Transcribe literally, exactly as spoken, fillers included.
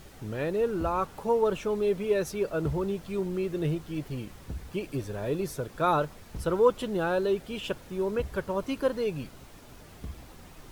मैंने लाखों वर्षों में भी ऐसी अनहोनी की उम्मीद नहीं की थी कि इजरायली सरकार सर्वोच्च न्यायालय की शक्तियों में कटौती कर देगी।